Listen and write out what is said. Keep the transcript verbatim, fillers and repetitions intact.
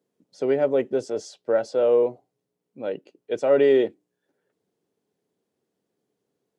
so we have like this espresso, like it's already